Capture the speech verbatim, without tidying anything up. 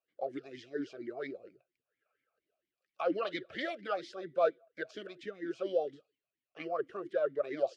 organization. I want to get paid nicely, but at seventy-two years old, I want to prove to everybody else